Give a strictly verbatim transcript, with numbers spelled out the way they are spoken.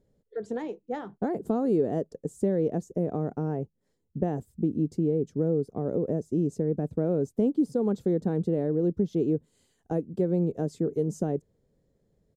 For tonight, yeah. All right, follow you at Sari, S A R I, Beth, B E T H, Rose, R O S E, Sari Beth Rose. Thank you so much for your time today. I really appreciate you uh, giving us your insight.